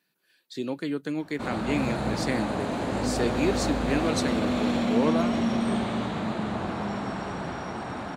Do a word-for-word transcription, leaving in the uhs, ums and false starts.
sino que yo tengo que también en el presente seguir sirviendo al Señor con toda